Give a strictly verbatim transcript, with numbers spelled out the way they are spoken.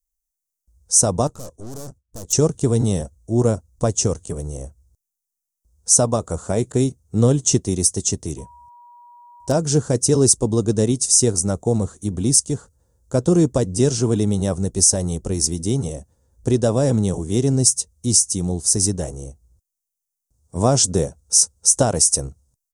Собака Ура, подчеркивание, Ура, подчеркивание. Собака Хайкой, ноль четыреста четыре. Также хотелось поблагодарить всех знакомых и близких, которые поддерживали меня в написании произведения, придавая мне уверенность и стимул в созидании. Ваш Д. С. Старостин.